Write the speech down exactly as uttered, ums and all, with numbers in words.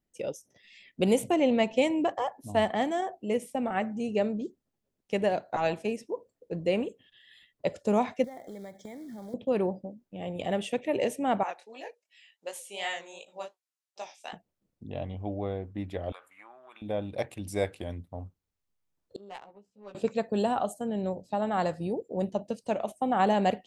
اصلا. بالنسبه للمكان بقى، اه فانا لسه معدي جنبي كده على الفيسبوك قدامي اقتراح كده لمكان هموت واروحه. يعني انا مش فاكره الاسم، هبعتهولك، بس يعني هو تحفه. يعني هو بيجي على فيو ولا الأكل زاكي عندهم؟ لا بص، هو الفكره كلها اصلا انه فعلا على فيو، وانت بتفطر اصلا على مركب